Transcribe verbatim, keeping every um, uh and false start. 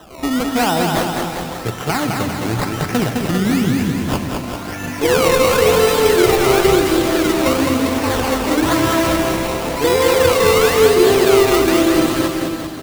In the clouds, the cloud monsters collect the moon.